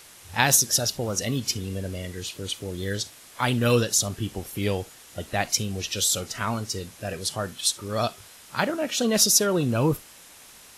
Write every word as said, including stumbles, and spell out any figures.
as successful as any team in Amander's first four years. I know that some people feel like that team was just so talented that it was hard to screw up. I don't actually necessarily know if